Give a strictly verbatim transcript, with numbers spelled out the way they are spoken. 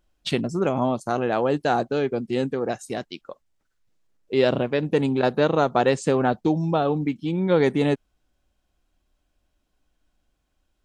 che, nosotros vamos a darle la vuelta a todo el continente eurasiático. Y de repente en Inglaterra aparece una tumba de un vikingo que tiene